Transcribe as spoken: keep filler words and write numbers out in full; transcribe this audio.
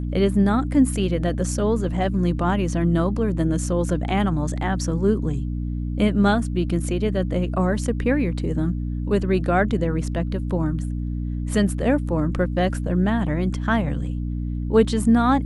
It is not conceded that the souls of heavenly bodies are nobler than the souls of animals absolutely. It must be conceded that they are superior to them with regard to their respective forms, since their form perfects their matter entirely, which is not